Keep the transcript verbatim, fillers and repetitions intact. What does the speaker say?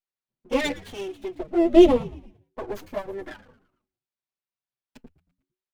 Derek changed into Blue Beetle, but was killed in the battle.